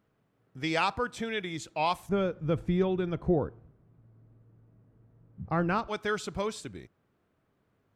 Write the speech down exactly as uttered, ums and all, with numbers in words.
the opportunities off the, the field in the court are not what they're supposed to be.